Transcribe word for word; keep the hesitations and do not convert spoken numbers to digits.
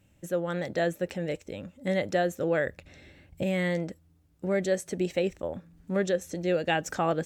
is the one that does the convicting, and it does the work. And we're just to be faithful. We're just to do what God's called us